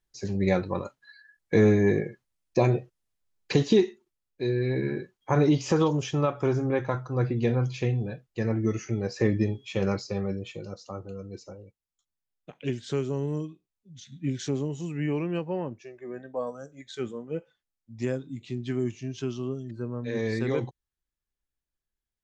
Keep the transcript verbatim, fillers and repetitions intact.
gibi geldi bana. Ee, yani peki e, hani ilk sezon dışında Prison Break hakkındaki genel şeyin ne? Genel görüşün ne? Sevdiğin şeyler, sevmediğin şeyler, sahneler vesaire. İlk sezonu ilk sezonsuz bir yorum yapamam çünkü beni bağlayan ilk sezon ve diğer ikinci ve üçüncü sezonu izlemem ee, sebep yok.